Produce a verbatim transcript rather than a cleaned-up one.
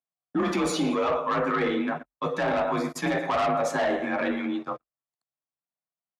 L'ultimo singolo, Red Rain, ottenne la posizione quarantasei nel Regno Unito.